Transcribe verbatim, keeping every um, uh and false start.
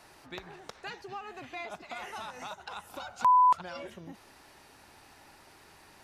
Big. That's one of the best ever. Such a mouth from